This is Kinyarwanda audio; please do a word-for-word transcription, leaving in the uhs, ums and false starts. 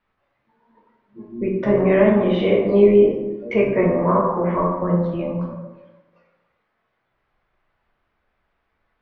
bitanyuranyije n ibiteganywa kuva ku ngingo